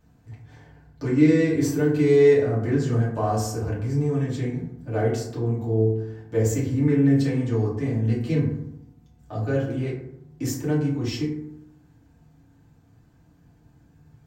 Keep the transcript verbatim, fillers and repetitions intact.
تو یہ اس طرح کے بلز جو ہیں پاس ہرگز نہیں ہونے چاہیے. رائٹس تو ان کو ویسے ہی ملنے چاہیے جو ہوتے ہیں, لیکن اگر یہ اس طرح کی کوئی شک